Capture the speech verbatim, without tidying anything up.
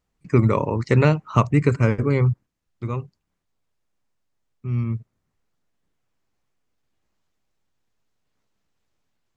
cường độ cho nó hợp với cơ thể của em, được không? Ừ.